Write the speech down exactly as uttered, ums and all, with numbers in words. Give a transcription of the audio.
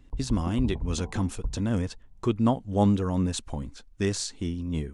His mind, it was a comfort to know it, could not wander on this point. This he knew.